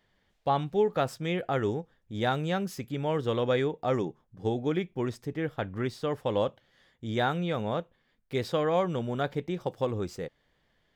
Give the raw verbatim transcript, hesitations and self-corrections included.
পাম্পোৰ কাশ্মীৰ আৰু য়াংয়াং ছিকিমৰ জলবায়ু আৰু ভৌগোলিক পৰিস্থিতিৰ সাদৃশ্যৰ ফলত য়াংয়ঙত কেশৰৰ নমুনা খেতি সফল হৈছে।